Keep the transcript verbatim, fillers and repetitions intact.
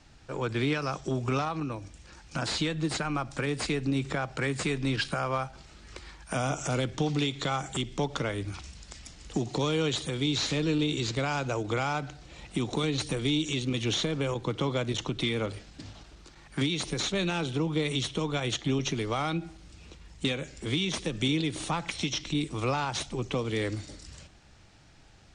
odvijala uglavnom na sjednicama predsjednika, predsjedništava republika i pokrajina, u kojoj ste vi selili iz grada u grad i u kojoj ste vi između sebe oko toga diskutirali. Vi ste sve nas druge iz toga isključili van, jer vi ste bili faktički vlast u to vrijeme.